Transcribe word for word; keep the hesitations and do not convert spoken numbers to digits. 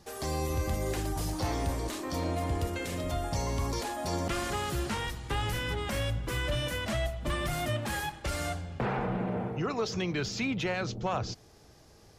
You're listening to C Jazz Plus.